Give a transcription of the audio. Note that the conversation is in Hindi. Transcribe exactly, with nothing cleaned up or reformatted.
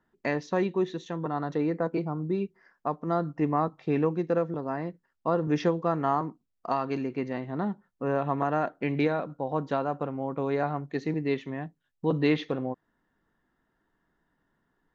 ऐसा ही कोई सिस्टम बनाना चाहिए ताकि हम भी अपना दिमाग खेलों की तरफ लगाएं और विश्व का नाम आगे लेके जाएं, है ना। अ, हमारा इंडिया बहुत ज्यादा प्रमोट हो, या हम किसी भी देश में हैं, वो देश प्रमोट।